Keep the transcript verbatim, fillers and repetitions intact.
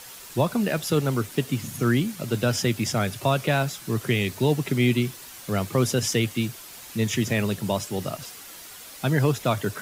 Welcome to episode number fifty-three of the Dust Safety Science Podcast. We're creating a global community around process safety and industries handling combustible dust. I'm your host, Doctor